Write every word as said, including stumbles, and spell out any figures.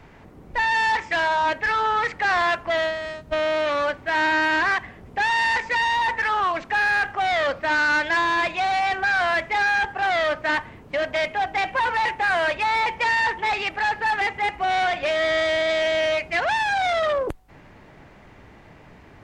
Сташа, дружка, коса, Сташа, дружка, коса, наїлася проса, сюди-туди повертається, з неї проса висипається.